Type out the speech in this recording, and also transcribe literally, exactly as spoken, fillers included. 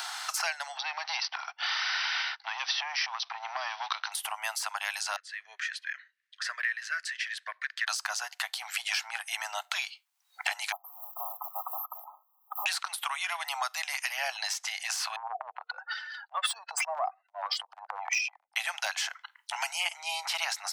социальному взаимодействию, но я все еще воспринимаю его как инструмент самореализации в обществе. Самореализации через попытки рассказать, каким видишь мир именно ты, а не как... Через конструирование модели реальности из своего опыта. Но все это слова, мало что предающие. Идем дальше. Мне не интересно